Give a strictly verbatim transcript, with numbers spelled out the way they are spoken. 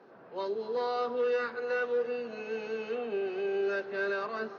والله يعلم إنك لرسول